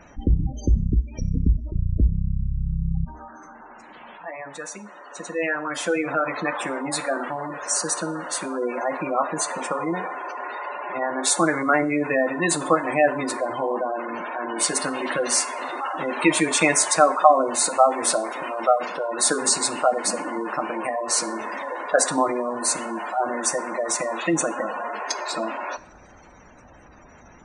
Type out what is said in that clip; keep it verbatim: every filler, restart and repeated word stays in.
Hi, I'm Jesse. So today I want to show you how to connect your Music on Hold system to a I P office control unit. And I just want to remind you that it is important to have Music on Hold on, on your system because it gives you a chance to tell callers about yourself, you know, about uh, the services and products that your company has, and testimonials and honors that you guys have, things like that. So.